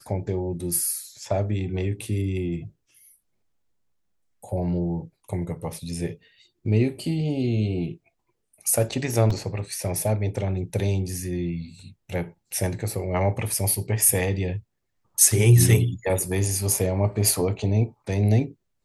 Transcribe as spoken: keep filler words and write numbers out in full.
conteúdos, sabe, meio que como, como que eu posso dizer? Meio que satirizando a sua profissão, sabe? Entrando em trends e pra- sendo que eu sou, é uma profissão super séria Sim, sim. e às vezes você é uma pessoa que nem tem nem